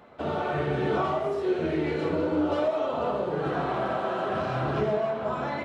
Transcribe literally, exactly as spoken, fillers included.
I belong to you.